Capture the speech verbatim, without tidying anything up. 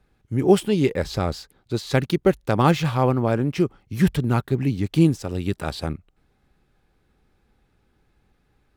مےٚ اوس نہٕ یہ احساس ز سڑکہ پیٹھ تماشہِ ہاون والٮ۪ن چھٗ یٗتھ ناقابل یقین صلٲحیت آسان۔